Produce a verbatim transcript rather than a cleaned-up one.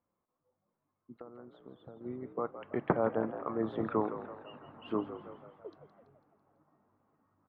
The lens was heavy, but it had an amazing zoom. zoom.